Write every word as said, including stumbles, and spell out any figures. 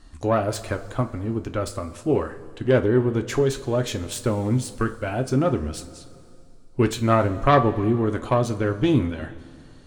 Glass kept company with the dust on the floor, together with a choice collection of stones, brickbats, and other missiles, which not improbably were the cause of their being there.